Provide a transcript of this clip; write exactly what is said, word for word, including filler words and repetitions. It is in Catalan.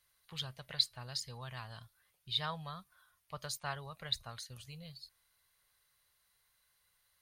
posat a prestar la seua arada, i Jaume pot estar-ho a prestar els seus diners.